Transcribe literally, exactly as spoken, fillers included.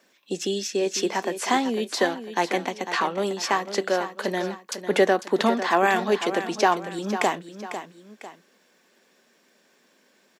以及一些其他的参与者来跟大家讨论一下这个可能我觉得普通台湾人会觉得比较敏感